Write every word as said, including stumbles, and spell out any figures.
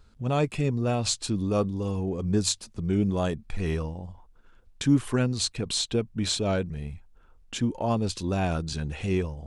When I came last to Ludlow amidst the moonlight pale, two friends kept step beside me, two honest lads and hale.